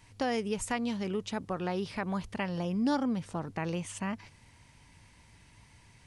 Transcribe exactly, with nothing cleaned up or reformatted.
de diez años de lucha por la hija muestran la enorme fortaleza